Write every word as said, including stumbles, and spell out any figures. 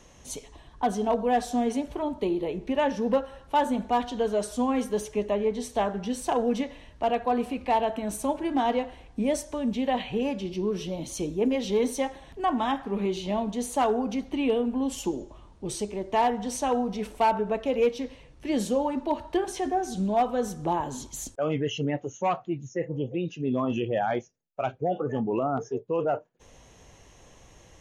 As inaugurações em Fronteira e Pirajuba fazem parte das ações da Secretaria de Estado de Saúde para qualificar a atenção primária e expandir a rede de urgência e emergência na macro-região de saúde Triângulo Sul. O secretário de Saúde, Fábio Baquerete, frisou a importância das novas bases. É um investimento só aqui de cerca de vinte milhões de reais para a compra de ambulância e toda